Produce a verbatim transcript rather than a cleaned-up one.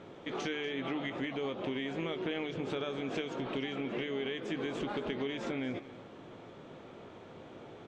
Tiče i drugih vidova turizma, krenuli smo sa razvojem seoskog turizma u Krivoj Reci, gde su kategorisane